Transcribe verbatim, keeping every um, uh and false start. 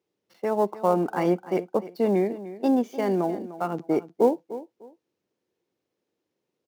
Ferrochrome a été obtenu initialement par des hauts